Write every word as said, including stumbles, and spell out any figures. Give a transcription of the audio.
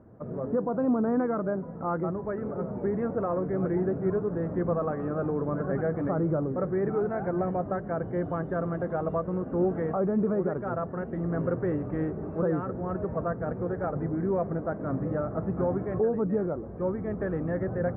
ये पता नहीं मना ही ना कर दें आगे सानू भाई एक्सपीरियंस ला लो कि मरीज के चेहरे तो देख के पता लग जाता लोड़वंद है कि सारी गल पर फिर भी उसदे नाल गल्लां बातां करके पाँच चार मिनट गलबात उन्होंने टो के आइडेंटिफाई करके घर अपना टीम मैंबर भेज के आंढ गुआंढ चो पता करके वो घर की वीडियो अपने तक आती है। असं चौबी घंटे वो वधिया गल चौबी घंटे लेने कि तेरा